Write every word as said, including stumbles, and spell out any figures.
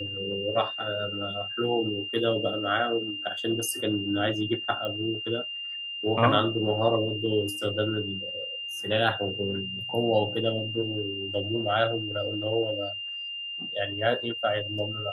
وراح راح لهم وكده وبقى معاهم عشان بس كان عايز يجيب حق أبوه وكده. وهو كان اه. عنده مهارة برضه استخدام السلاح والقوة وكده برضه، ضموه معاهم ولقوا إن هو يعني ينفع يتضم